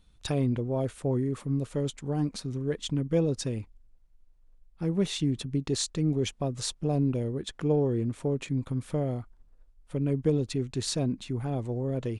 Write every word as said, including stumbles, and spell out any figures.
obtained a wife for you from the first ranks of the rich nobility. I wish you to be distinguished by the splendour which glory and fortune confer, for nobility of descent you have already.